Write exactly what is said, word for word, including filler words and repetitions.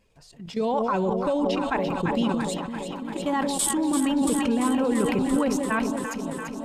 Yo hago coaching para ejecutivos. Quedar sumamente claro lo que tú estás haciendo.